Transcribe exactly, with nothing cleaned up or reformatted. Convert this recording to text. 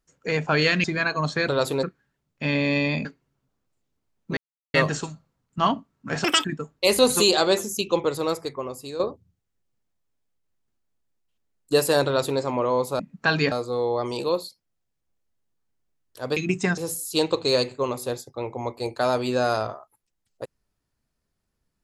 eh, Fabián y Silviana a conocer Relaciones. eh, mediante No. Zoom, ¿no? Eso es escrito. Eso Eso, sí, a veces sí con personas que he conocido, ya sean relaciones amorosas tal día. o amigos. A Eh, Cristian, veces siento que hay que conocerse, con, como que en cada vida